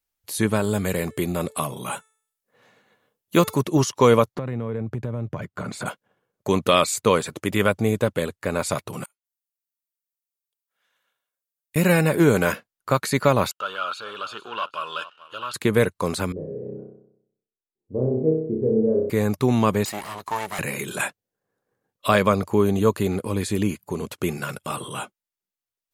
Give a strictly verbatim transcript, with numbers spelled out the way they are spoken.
syvällä merenpinnan alla. Jotkut uskoivat tarinoiden pitävän paikkansa, kun taas toiset pitivät niitä pelkkänä satuna. Eräänä yönä kaksi kalastajaa seilasi ulapalle ja laski verkkonsa. Vain hetki sen jälkeen tumma vesi alkoi väreillä, aivan kuin jokin olisi liikkunut pinnan alla.